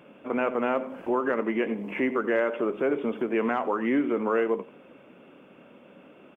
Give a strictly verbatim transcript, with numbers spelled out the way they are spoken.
And up and up, we're going to be getting cheaper gas for the citizens because the amount we're using, we're able to